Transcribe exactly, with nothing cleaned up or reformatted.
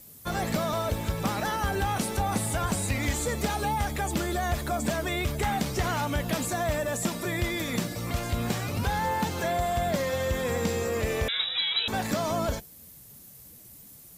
Mejor para los dos así. Si te alejas muy lejos de mí, que ya me cansé de sufrir. Vete. Mejor.